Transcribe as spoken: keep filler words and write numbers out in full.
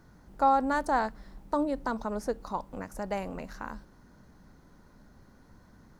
ก็น่าจะต้องยึดตามความรู้สึกของนักแสดงไหมคะ